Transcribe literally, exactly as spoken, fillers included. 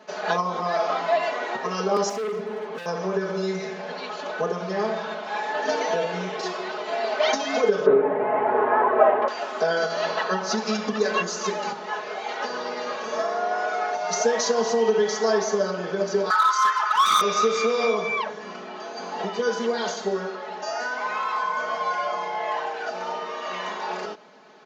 Alors, euh, on a lancé un mot d'avenir, mot d'avenir, mot d'avenir, euh, un petit E P acoustique. Cinq chansons de Big Slice, euh, les versions acoustique. Et ce soir, because you asked for it,